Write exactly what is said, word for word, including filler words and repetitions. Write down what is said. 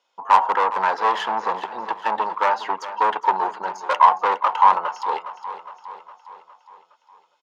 profit organizations, and independent grassroots political movements that operate autonomously.